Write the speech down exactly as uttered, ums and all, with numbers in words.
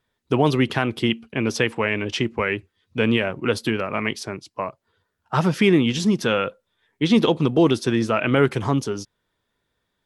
The ones we can keep in a safe way, in a cheap way, then yeah, let's do that. That makes sense. But I have a feeling you just need to, you just need to open the borders to these like American hunters.